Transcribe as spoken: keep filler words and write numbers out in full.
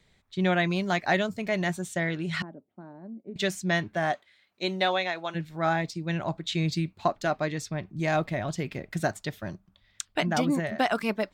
Do you know what I mean? Like, I don't think I necessarily had a plan. It just meant that in knowing I wanted variety, when an opportunity popped up, I just went, yeah, okay, I'll take it because that's different. But and that was it. But okay, but